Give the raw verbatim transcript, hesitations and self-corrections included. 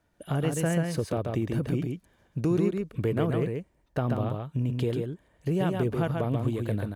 ᱟᱨᱮᱥᱟᱭ ᱥᱚᱛᱟᱵᱫᱤ ᱫᱷᱟᱹᱵᱤᱡ ᱫᱩᱨᱤᱵᱽ ᱵᱮᱱᱟᱣ ᱨᱮ ᱛᱟᱸᱵᱟ, ᱱᱤᱠᱮᱞ ᱨᱮᱭᱟᱜ ᱵᱮᱵᱷᱟᱨ ᱵᱟᱝ ᱦᱩᱭ ᱟᱠᱟᱱᱟ ᱾